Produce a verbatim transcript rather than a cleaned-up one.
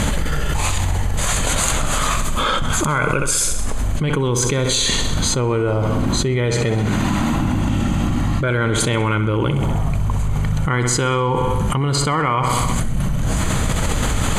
All right, let's make a little sketch so it uh, so you guys can better understand what I'm building. All right, so I'm going to start off